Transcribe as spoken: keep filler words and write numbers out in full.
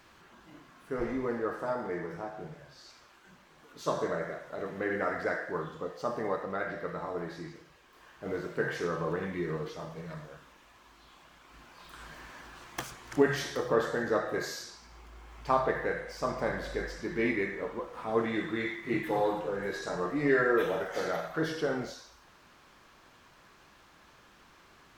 fill you and your family with happiness. Something like that. I don't, maybe not exact words, but something like the magic of the holiday season. And there's a picture of a reindeer or something on there. Which, of course, brings up this topic that sometimes gets debated. Of how do you greet people during this time of year? What if they're not Christians?